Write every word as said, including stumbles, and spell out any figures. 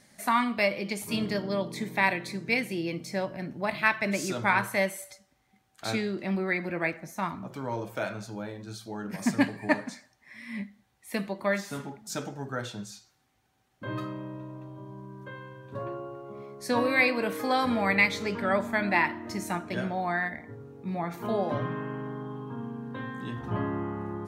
song, but it just seemed a little too fat or too busy until, and what happened that you Simple. processed to, I, and we were able to write the song? I threw all the fatness away and just worried about simple chords. Simple chords? Simple, simple progressions. So we were able to flow more and actually grow from that to something yeah. more, more full. Yeah.